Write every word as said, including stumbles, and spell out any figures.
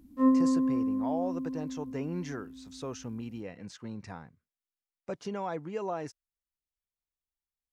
anticipating all the potential dangers of social media and screen time. But you know, I realized